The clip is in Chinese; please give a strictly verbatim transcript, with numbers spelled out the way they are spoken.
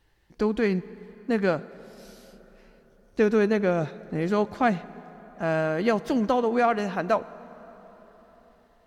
都对那个，都对那个等于说快，呃，要中刀的乌鸦人喊道：“